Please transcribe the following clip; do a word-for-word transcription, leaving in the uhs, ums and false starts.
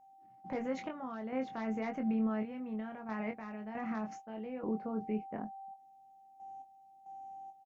پزشک معالج وضعیت بیماری مینا را برای برادر هفت سالهی او توضیح داد.